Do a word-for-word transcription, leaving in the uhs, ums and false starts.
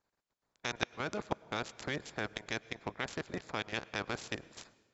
And the weather forecast trades have been getting progressively funnier ever since.